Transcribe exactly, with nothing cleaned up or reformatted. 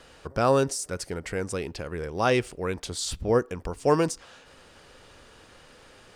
or balance. That's going to translate into everyday life or into sport and performance.